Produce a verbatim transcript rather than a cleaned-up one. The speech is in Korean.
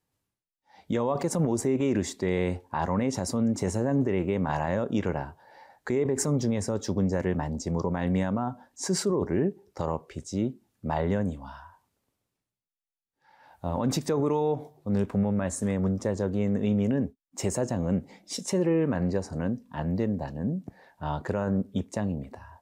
여호와께서 모세에게 이르시되 아론의 자손 제사장들에게 말하여 이르라. 그의 백성 중에서 죽은 자를 만짐으로 말미암아 스스로를 더럽히지 말려니와. 원칙적으로 오늘 본문 말씀의 문자적인 의미는 제사장은 시체를 만져서는 안 된다는 그런 입장입니다.